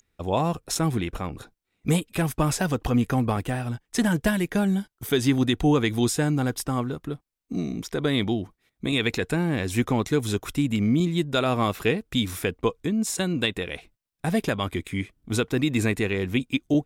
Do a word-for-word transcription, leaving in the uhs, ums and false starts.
avoir sans vous les prendre. Mais quand vous pensez à votre premier compte bancaire, tu sais, dans le temps à l'école, là, vous faisiez vos dépôts avec vos scènes dans la petite enveloppe. Là. Hum, c'était bien beau. Mais avec le temps, ce vieux compte-là vous a coûté des milliers de dollars en frais, puis vous ne faites pas une scène d'intérêt. Avec la Banque Q, vous obtenez des intérêts élevés et aucun